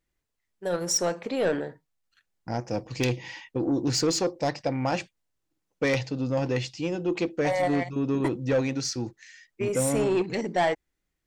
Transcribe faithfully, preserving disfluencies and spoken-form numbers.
Não, eu sou acriana. Ah, tá. Porque o, o seu sotaque tá mais perto do nordestino do que perto do, É, do, do- de alguém do sul. e Então, sim, verdade.